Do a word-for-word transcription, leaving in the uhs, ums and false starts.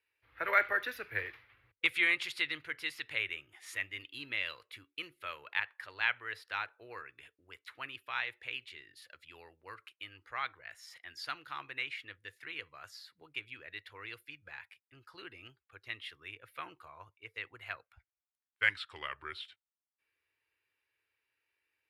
How do I participate? If you're interested in participating, send an email to info at Calabrus dot org with twenty-five pages of your work in progress, and some combination of the three of us will give you editorial feedback, including, potentially, a phone call if it would help. Thanks, Calabrist.